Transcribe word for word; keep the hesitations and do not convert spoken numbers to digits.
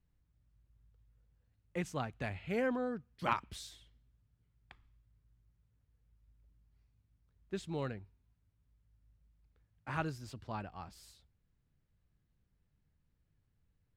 It's like the hammer drops. This morning, how does this apply to us?